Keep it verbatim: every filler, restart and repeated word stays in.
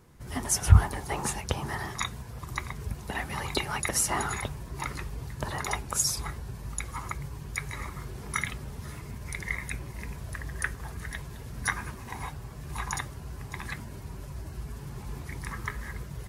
And this is one of the things that came in it. But I really do like the sound that it makes.